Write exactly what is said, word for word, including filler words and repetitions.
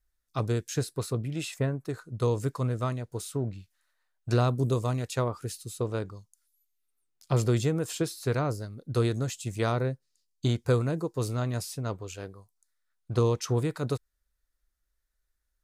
aby przysposobili świętych do wykonywania posługi dla budowania ciała Chrystusowego, aż dojdziemy wszyscy razem do jedności wiary i pełnego poznania Syna Bożego, do człowieka do